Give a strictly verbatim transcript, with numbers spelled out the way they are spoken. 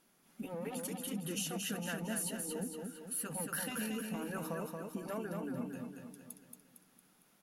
Une multitude de championnats nationaux seront créés en Europe et dans le monde.